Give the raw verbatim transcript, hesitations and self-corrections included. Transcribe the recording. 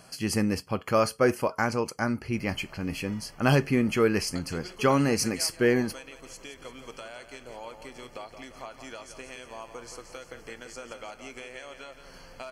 messages in this podcast, both for adult and paediatric clinicians, and I hope you enjoy listening to it. John is an experienced